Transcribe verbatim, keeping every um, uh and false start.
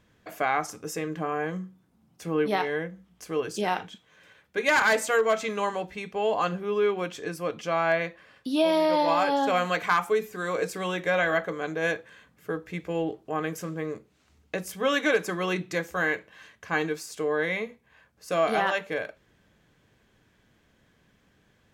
fast at the same time. It's really yeah. weird. It's really strange. Yeah. But yeah, I started watching Normal People on Hulu, which is what Jai yeah. told me to watch. So I'm like halfway through. It's really good. I recommend it for people wanting something. It's really good. It's a really different kind of story. So yeah. I like it.